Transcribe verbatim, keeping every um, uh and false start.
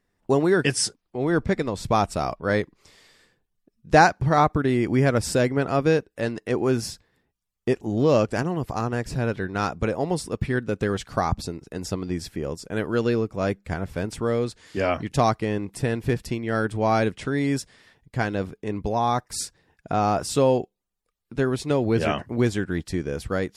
when we were it's when we were picking those spots out, right? That property, we had a segment of it, and it was, it looked, I don't know if Onyx had it or not, but it almost appeared that there was crops in, in some of these fields, and it really looked like kind of fence rows. Yeah. You're talking ten, fifteen yards wide of trees, kind of in blocks. Uh, so there was no wizard, yeah. wizardry to this, right?